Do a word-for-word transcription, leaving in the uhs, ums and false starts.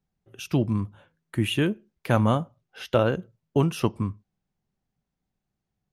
Stuben: Küche, Kammer, Stall und Schuppen.